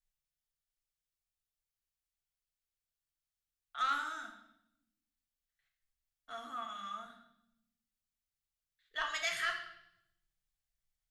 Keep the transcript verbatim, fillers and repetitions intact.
อ๋ออ๋อเราไม่ได้ครับ